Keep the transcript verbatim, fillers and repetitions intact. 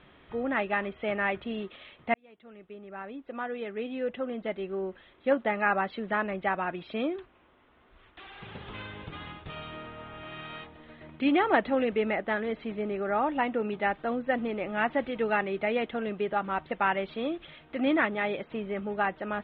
ကိုးနာရီကနေဆယ်နာရီထိဓာတ်ရိုက်ထုတ်လွှင့်ပေးနေပါပြီ။ကျမတို့ရဲ့ရေဒီယိုထုတ်လွှင့်ချက်တွေကိုရုပ်သံကပါရှုစားနိုင်ကြပါပြီရှင်။ဒီညမှာထုတ်လွှင့်ပေးမယ့်အတန်လွင့်အစီအစဉ်တွေကိုတော့လိုင်းဒိုမီတာသုံး၂နဲ့၅၁တို့ကနေဓာတ်ရိုက်ထုတ်လွှင့်ပေးသွားမှာဖြစ်ပါတယ်ရှင်။တနင်္လာညရဲ့အစီအစဉ်မူကကျမ